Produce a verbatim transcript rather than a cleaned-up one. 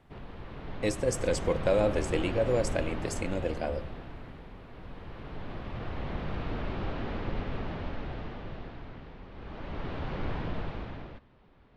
Esta es transportada desde el hígado hasta el intestino delgado.